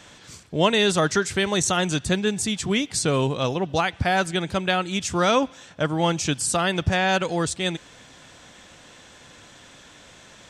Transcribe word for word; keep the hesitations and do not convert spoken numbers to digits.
One is our church family signs attendance each week, so a little black pad's going to come down each row. Everyone should sign the pad or scan the